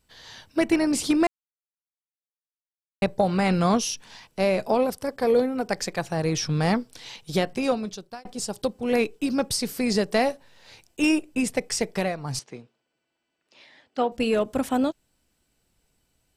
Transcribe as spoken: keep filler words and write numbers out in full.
με την ενισχυμένη. Επομένως, ε, όλα αυτά καλό είναι να τα ξεκαθαρίσουμε, γιατί ο Μητσοτάκης αυτό που λέει ή με ψηφίζετε ή είστε ξεκρέμαστοι. Το οποίο προφανώς